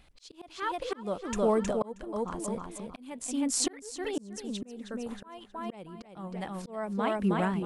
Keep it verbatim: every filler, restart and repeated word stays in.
She had happily looked toward the open closet and had seen certain things which made her quite ready to own that Flora might be right.